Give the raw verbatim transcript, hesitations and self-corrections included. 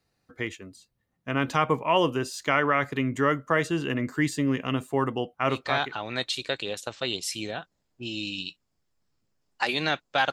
patients. And on top of all of this, skyrocketing drug prices and increasingly unaffordable out-of-pocket. A una chica que ya está fallecida y hay una parte